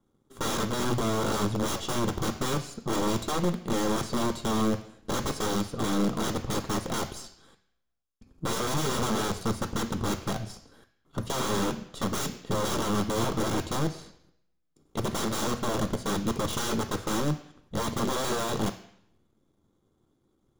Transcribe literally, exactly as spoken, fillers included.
available as watching the podcast on YouTube and listening to the episodes on all the podcast apps. There are many other ways to support the podcast. A few are to rate and write a review on iTunes. If you find value from an episode, you can share it with a friend, and you can do it at